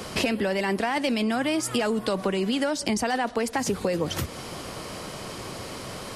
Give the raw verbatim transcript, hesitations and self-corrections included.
Ejemplo de la entrada de menores y autoprohibidos en sala de apuestas y juegos.